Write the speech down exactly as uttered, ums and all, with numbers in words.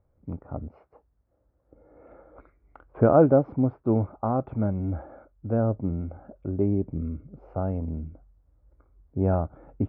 kannst. Für all das musst du atmen, werden, leben, sein. Ja, ich